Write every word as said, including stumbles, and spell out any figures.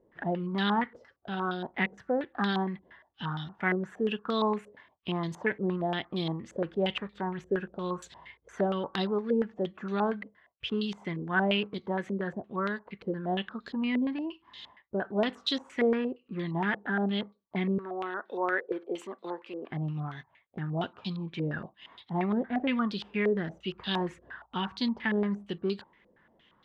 I'm not uh, expert on uh, pharmaceuticals and certainly not in psychiatric pharmaceuticals. So I will leave the drug piece and why it does and doesn't work to the medical community. But let's just say you're not on it anymore or it isn't working anymore. And what can you do? And I want everyone to hear this because oftentimes the big